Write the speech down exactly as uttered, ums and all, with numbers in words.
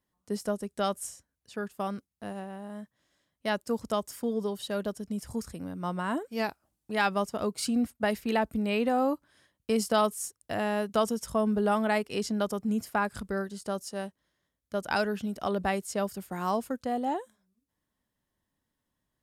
Dus dat ik dat soort van, uh, ja, toch dat voelde of zo, dat het niet goed ging met mama. Ja. Ja, wat we ook zien bij Villa Pinedo, is dat, uh, dat het gewoon belangrijk is en dat dat niet vaak gebeurt, is dat ze, dat ouders niet allebei hetzelfde verhaal vertellen.